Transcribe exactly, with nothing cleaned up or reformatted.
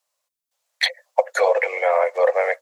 Abi gördüm ya, görmemek